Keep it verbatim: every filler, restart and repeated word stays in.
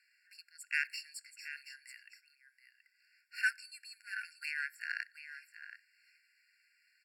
people's actions control your mood. How can you be more aware of that? Aware of that?